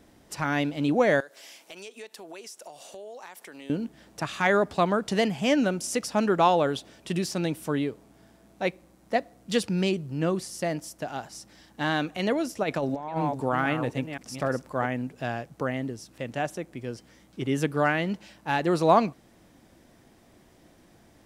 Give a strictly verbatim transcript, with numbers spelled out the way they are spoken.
time, anywhere, and yet you had to waste a whole afternoon to hire a plumber to then hand them six hundred dollars to do something for you. Like, that just made no sense to us. Um, and there was like a long grind. I think Startup Grind uh, brand is fantastic because it is a grind. Uh, there was a long